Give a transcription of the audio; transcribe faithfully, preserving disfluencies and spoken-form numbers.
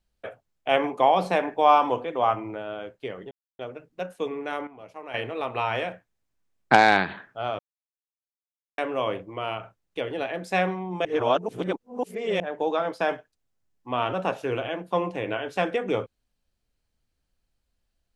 Em có xem qua một cái đoàn ờ, kiểu như là đất, đất phương Nam mà sau này nó làm lại á. À, Ờ, em rồi mà kiểu như là em xem mấy cái đó lúc với lúc với em cố gắng em xem mà nó thật sự là em không thể nào em xem tiếp được.